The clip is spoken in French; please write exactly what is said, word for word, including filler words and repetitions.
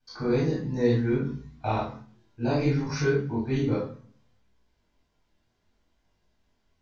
Cohen naît le à Lage Vuursche aux Pays-Bas.